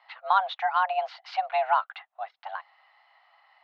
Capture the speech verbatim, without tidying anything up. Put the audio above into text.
Monster audience simply rocked with delight.